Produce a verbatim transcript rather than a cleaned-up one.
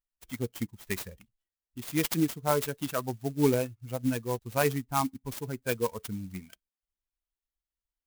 wszystkich odcinków z tej serii. Jeśli jeszcze nie słuchałeś jakichś albo w ogóle żadnego, to zajrzyj tam i posłuchaj tego, o czym mówimy.